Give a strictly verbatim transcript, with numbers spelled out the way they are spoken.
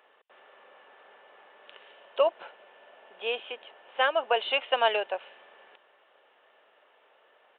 топ десять самых больших самолетов.